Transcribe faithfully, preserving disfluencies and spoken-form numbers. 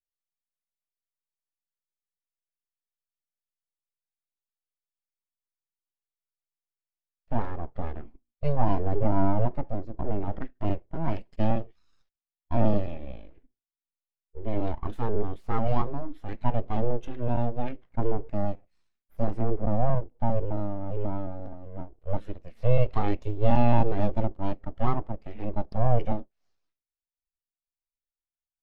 Claro, claro. Y bueno, yo lo que pienso también al respecto es que, eh, de- o sea, no sabíamos, o sea, que ahorita hay muchas leyes como que se hace un producto y lo, y lo, lo, lo certifica, X ya, nadie te lo puede copiar porque es algo tuyo.